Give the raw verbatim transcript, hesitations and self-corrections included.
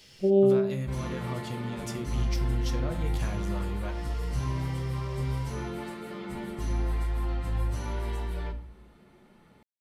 و اعمال حاکمیت بیچون و چرای کرزایی و